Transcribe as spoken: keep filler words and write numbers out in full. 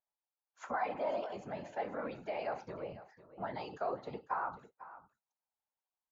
Friday is my favorite day of the week when I go to the pub.